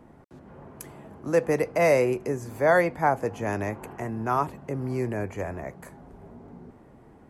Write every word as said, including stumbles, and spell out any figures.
Lipid A is very pathogenic and not immunogenic.